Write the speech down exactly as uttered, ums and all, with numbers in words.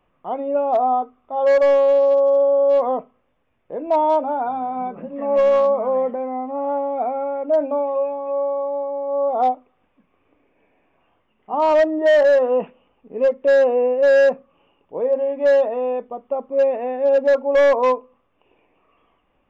아니라 까로로 나나 뒷노래나 내노 아원제 이랬대 보이르게 빠따쁘에 저구로